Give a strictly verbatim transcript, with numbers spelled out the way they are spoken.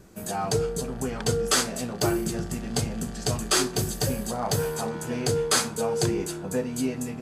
Dog, for the way I represent, ain't nobody else did it, man. Luke just on the truth, cause it's team raw. How we play it, niggas gon' say it. Or better yet, nigga.